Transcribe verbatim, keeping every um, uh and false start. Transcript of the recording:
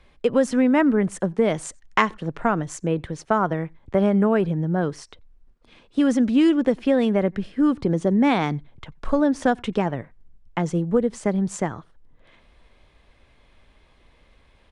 It was the remembrance of this, after the promise made to his father, that had annoyed him the most. He was imbued with a feeling that it behooved him as a man to pull himself together, as he would have said himself.